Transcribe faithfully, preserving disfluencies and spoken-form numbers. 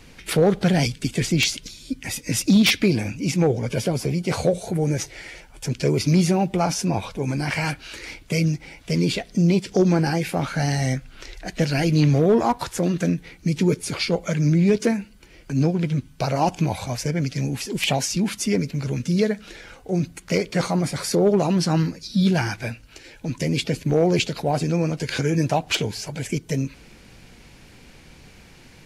Die Vorbereitung, das ist ein Einspielen ins Malen. Das ist also wie der Koch, der zum Teil ein Mise en place macht, wo man nachher, dann, dann ist nicht um ein einfach, äh, der reine Malakt, sondern man tut sich schon ermüden, nur mit dem Parat machen, also eben mit dem auf, auf Chassis aufziehen, mit dem Grundieren. Und da, da kann man sich so langsam einleben. Und dann ist das Malen ist dann quasi nur noch der krönende Abschluss. Aber es gibt dann